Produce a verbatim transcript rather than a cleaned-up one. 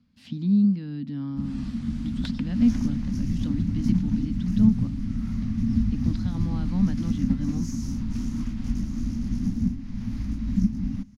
feeling, euh, d'un, de tout ce qui va avec, quoi. T'as pas juste envie de baiser pour baiser tout le temps, quoi. Et contrairement à avant, maintenant j'ai vraiment